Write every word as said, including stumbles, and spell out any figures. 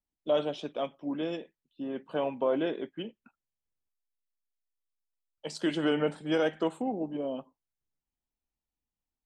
Là, j'achète un poulet qui est pré-emballé et puis, est-ce que je vais le mettre direct au four ou bien...